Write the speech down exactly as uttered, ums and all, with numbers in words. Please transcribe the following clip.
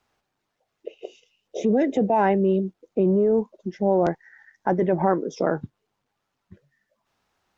She went to buy me a new controller at the department store.